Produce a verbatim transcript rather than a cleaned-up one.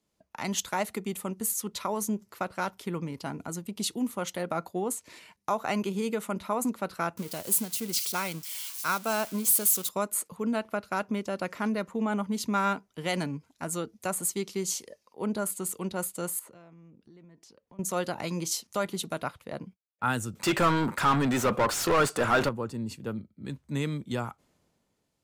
ein Streifgebiet von bis zu tausend Quadratkilometern, also wirklich unvorstellbar groß. Auch ein Gehege von tausend Quadratmeter ist natürlich klein, aber nichtsdestotrotz hundert Quadratmeter, da kann der Puma noch nicht mal rennen. Also das ist wirklich unterstes, unterstes ähm, Limit und sollte eigentlich deutlich überdacht werden. Also Tikam kam in dieser Box zu euch, der Halter wollte ihn nicht wieder mitnehmen. Ihr